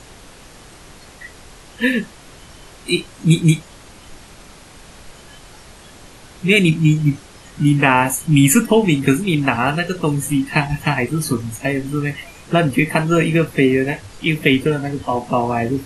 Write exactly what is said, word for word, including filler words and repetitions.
你你你，因为你你你你拿你是透明，可是你拿那个东西，它它还是存在的，是不是？那你去看这一个飞的那一个飞着的那个包包还是